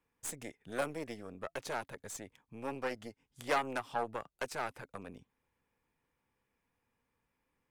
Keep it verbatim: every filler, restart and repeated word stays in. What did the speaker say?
ꯁꯤꯒꯤ ꯂꯝꯕꯤꯗ ꯌꯣꯟꯕ ꯑꯆꯥ ꯑꯊꯛ ꯑꯁꯤ ꯃꯨꯝꯕꯥꯏꯒꯤ ꯌꯥꯝꯅ ꯍꯥꯎꯕ ꯑꯆꯥ ꯑꯊꯛ ꯑꯃꯅꯤ꯫